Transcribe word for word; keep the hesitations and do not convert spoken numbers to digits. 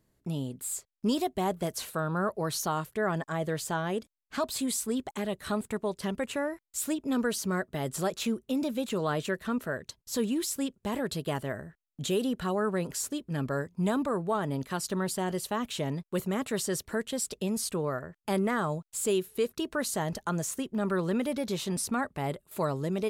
needs. Need a bed that's firmer or softer on either side? Helps you sleep at a comfortable temperature? Sleep Number Smart Beds let you individualize your comfort, so you sleep better together. J D Power ranks Sleep Number number one in customer satisfaction with mattresses purchased in-store. And now, save fifty percent on the Sleep Number Limited Edition Smart Bed for a limited